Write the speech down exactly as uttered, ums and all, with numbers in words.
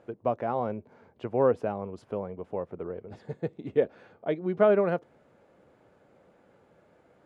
that Buck Allen, Javoris Allen, was filling before for the Ravens. yeah, I, we probably don't have